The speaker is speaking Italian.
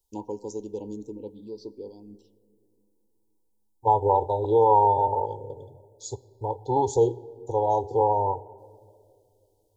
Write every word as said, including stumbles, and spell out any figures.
ma qualcosa di veramente meraviglioso più avanti. Ma guarda, io... se- ma tu sei tra l'altro